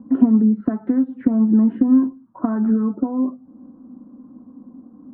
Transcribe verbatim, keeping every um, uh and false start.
can be sectors, transmission, quadruple,